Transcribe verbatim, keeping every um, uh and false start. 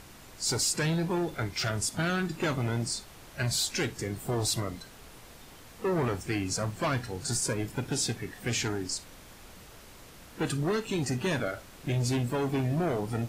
sustainable and transparent governance, and strict enforcement. All of these are vital to save the Pacific fisheries. But working together means involving more than